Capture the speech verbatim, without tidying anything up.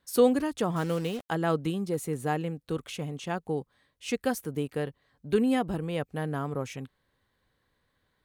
سونگرا چوہانوں نے علاؤ الدین جیسے ظالم ترک شہنشاہ کو شکست دے کر دنیا بھر میں اپنا نام روشن